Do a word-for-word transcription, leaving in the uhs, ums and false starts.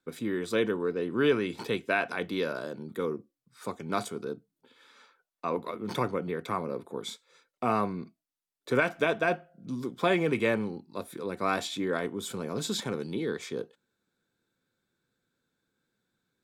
a few years later where they really take that idea and go fucking nuts with it. Uh, I'm talking about Nier Automata, of course. Um, to that, that, that playing it again, like last year, I was feeling, oh, this is kind of a Nier shit.